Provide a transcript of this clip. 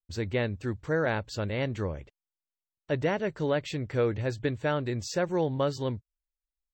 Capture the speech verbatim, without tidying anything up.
again through prayer apps on Android. A data collection code has been found in several Muslim